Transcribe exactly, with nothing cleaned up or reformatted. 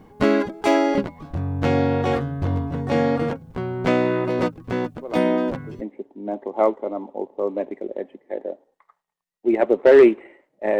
Well, I'm interested in mental health, and I'm also a medical educator. We have a very uh,